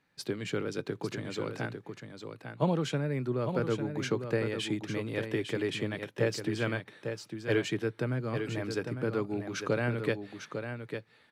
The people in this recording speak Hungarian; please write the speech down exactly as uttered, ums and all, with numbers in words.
Műsorvezető Kocsonya Zoltán. Zoltán. Hamarosan elindul a Hamarosan pedagógusok teljesítményértékelésének tesztüzeme, erősítette meg a Nemzeti Pedagógus Karelnöke.